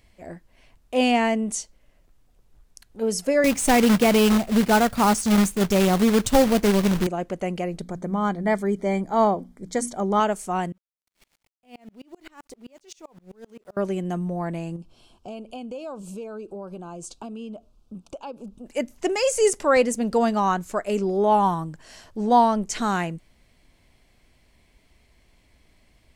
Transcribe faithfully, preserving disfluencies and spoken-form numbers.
And it was very exciting getting, we got our costumes the day of. We were told what they were going to be like, but then getting to put them on and everything. Oh, just a lot of fun. And we would have to, we had to show up really early in the morning. And, and they are very organized. I mean, I, it, the Macy's parade has been going on for a long, long time.